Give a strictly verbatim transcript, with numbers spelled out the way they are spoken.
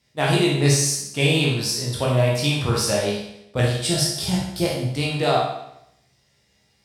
Now, he didn't miss games in twenty nineteen per se, but he just kept getting dinged up.